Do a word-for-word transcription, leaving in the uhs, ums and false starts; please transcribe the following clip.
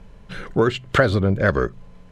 Worst president ever.